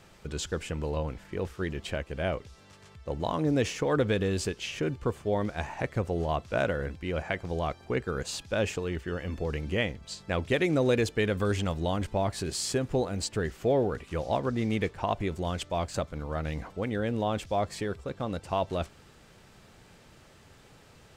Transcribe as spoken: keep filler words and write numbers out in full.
the description below and feel free to check it out. The long and the short of it is it should perform a heck of a lot better and be a heck of a lot quicker, especially if you're importing games. Now, getting the latest beta version of Launchbox is simple and straightforward. You'll already need a copy of Launchbox up and running. When you're in Launchbox here, click on the top left